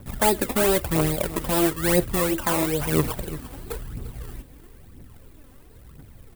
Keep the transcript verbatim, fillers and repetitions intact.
called the territory at the time of European colonization.